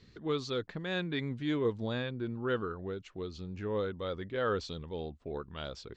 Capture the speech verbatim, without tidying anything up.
It was a commanding view of land and river which was enjoyed by the garrison of old Fort Massac.